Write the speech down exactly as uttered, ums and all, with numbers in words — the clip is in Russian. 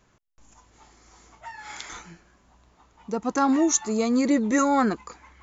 да потому что я не ребенок